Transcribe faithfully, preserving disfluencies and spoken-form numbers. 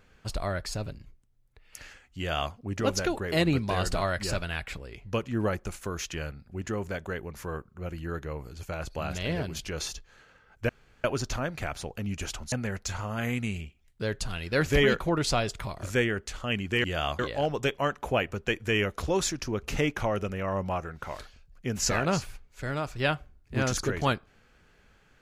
Mazda R X seven. Yeah, we drove Let's that great one. Let's go any Mazda R X seven, yeah. actually. But you're right, the first gen. We drove that great one for about a year ago as a Fast Blast. Man. And it was just, that, that was a time capsule, and you just don't see. And they're tiny. They're tiny. They're they three-quarter sized cars. They are tiny. They are, yeah. They're yeah. almost, they aren't quite, but they, they are closer to a K car than they are a modern car in size. Fair enough. Fair enough. Yeah. Yeah, Which that's a good point.